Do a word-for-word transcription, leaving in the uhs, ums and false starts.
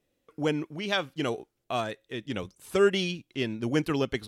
when we have, you know, uh, you know, thirty in the Winter Olympics